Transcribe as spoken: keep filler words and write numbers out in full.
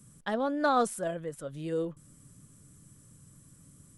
I want no service of you.